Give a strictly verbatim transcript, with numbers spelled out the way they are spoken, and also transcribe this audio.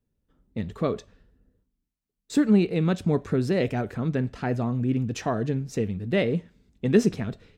End quote. Certainly a much more prosaic outcome than Taizong leading the charge and saving the day. In this account,